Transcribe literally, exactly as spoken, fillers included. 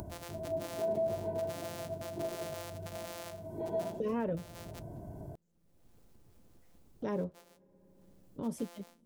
Claro, claro. No, sí,